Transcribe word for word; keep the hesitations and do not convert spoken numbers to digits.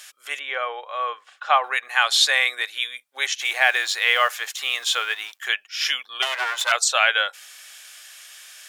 video of Kyle Rittenhouse saying that he wished he had his A R fifteen so that he could shoot looters outside a